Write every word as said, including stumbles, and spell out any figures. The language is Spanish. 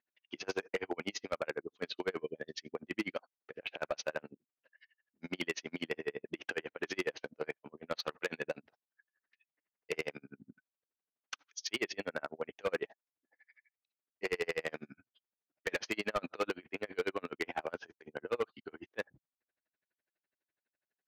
quizás es buenísima para lo que fue en su época, en el cincuenta y pico, pero ya pasaron miles y miles de, de historias parecidas, entonces como que no sorprende tanto. Eh, sigue siendo una buena historia. Eh, pero sí, no, todo lo que tenga que ver con lo que es avances tecnológicos, ¿viste?